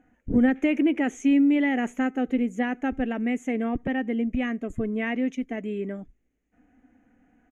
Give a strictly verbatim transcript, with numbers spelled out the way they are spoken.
Una tecnica simile era stata utilizzata per la messa in opera dell'impianto fognario cittadino.